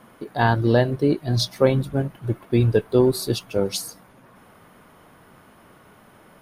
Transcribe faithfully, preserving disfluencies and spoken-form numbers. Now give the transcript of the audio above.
and lengthy estrangement between the two sisters.